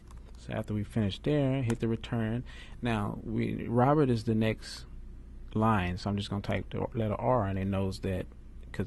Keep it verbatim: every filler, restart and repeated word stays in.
So after we finish there, hit the return. Now we Robert is the next line, so I'm just going to type the letter R, and it knows that because